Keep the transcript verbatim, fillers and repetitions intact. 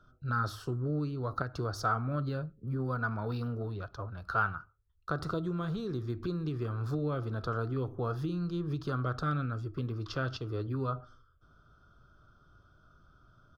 na asubuhi wakati wa saa moja jua na mawingu yataonekana. Katika juma hili vipindi vya mvua vinatarajiwa kuwa vingi vikiambatana na vipindi vichache vya jua.